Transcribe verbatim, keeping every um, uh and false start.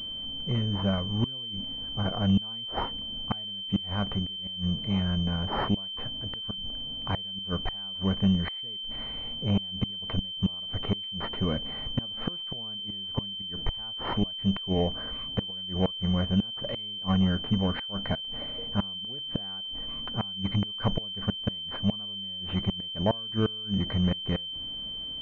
is uh, really a, a nice item if you have to get in and uh, select different items or paths within your shape and be able to make modifications to it. Now the first one is going to be your path selection tool that we're going to be working with, and that's A on your keyboard shortcut. Um, with that, um, you can do a couple of different things. One of them is you can make it larger, you can make it